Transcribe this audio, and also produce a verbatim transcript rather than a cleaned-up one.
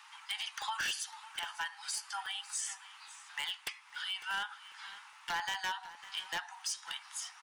Les villes proches sont Hermanusthorings, Melk River, Valhalla et Naboo Springs.